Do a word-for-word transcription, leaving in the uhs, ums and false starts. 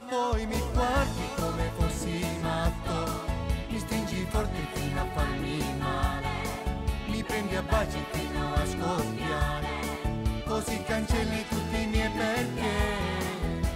Poi mi guardi come fossi matto, mi stringi forte fino a farmi male, mi prendi a baci fino a scoppiare, così cancelli tutti i miei perché.